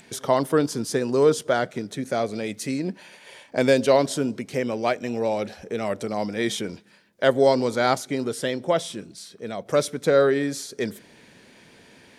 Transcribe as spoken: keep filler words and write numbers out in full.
this conference in Saint Louis back in two thousand eighteen, and then Johnson became a lightning rod in our denomination. Everyone was asking the same questions in our presbyteries, in